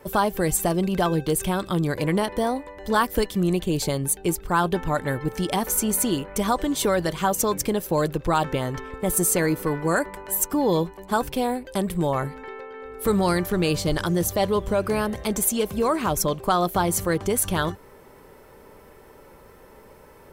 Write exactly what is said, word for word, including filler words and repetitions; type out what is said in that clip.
Qualify for a seventy dollars discount on your internet bill? Blackfoot Communications is proud to partner with the F C C to help ensure that households can afford the broadband necessary for work, school, healthcare, and more. For more information on this federal program and to see if your household qualifies for a discount,